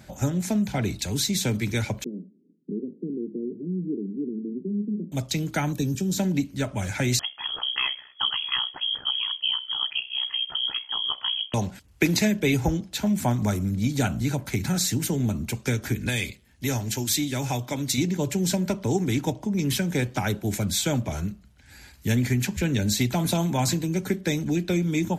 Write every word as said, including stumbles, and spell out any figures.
向芬太尼走私上邊嘅合作。物證鑑定中心列入為係並且被控侵犯維吾爾人以及其他少數民族嘅權利。呢項措施有效禁止呢個中心得到美國供應商嘅大部分商品。人權促進人士擔心華盛頓嘅決定會對美國